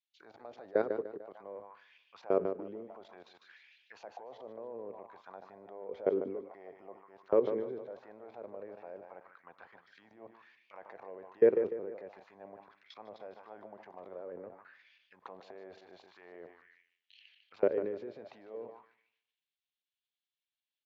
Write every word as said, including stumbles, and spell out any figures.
es más allá, porque pues no, o sea, bullying pues es, es acoso, ¿no? Lo que están haciendo, o sea, lo que, lo que Estados Unidos está haciendo es armar a Israel para que cometa genocidio, para que robe tierras, para que asesine a muchas personas, o sea, esto es algo mucho más grave, ¿no? Entonces, este, o sea, en ese sentido,